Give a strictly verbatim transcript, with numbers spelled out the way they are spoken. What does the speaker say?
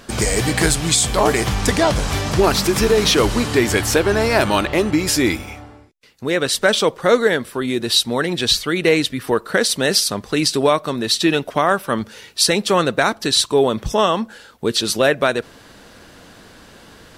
Day because we started together. Watch the Today Show weekdays at seven a.m. on N B C. We have a special program for you this morning, just three days before Christmas. I'm pleased to welcome the student choir from Saint John the Baptist School in Plum, which is led by the